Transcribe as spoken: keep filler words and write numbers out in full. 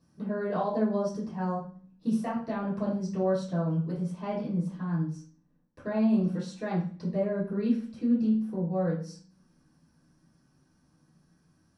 heard all there was to tell, he sat down upon his doorstone with his head in his hands, praying for strength to bear a grief too deep for words.